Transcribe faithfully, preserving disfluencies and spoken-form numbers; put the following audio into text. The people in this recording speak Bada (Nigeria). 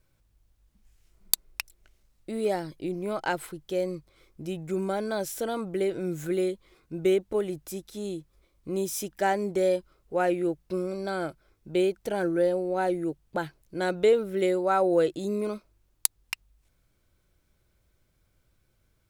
U A Union Africaine di djuma na sranble mvle be politiki ni sika ndɛ wayokun na be tranlwɛ wayokpa na be mvle wawɛ inyru.